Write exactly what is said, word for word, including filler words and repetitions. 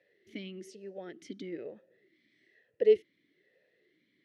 things you want to do. But if